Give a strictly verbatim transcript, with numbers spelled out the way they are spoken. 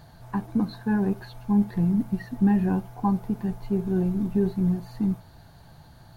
Atmospheric sprinkling is measured quantitatively using a sieve.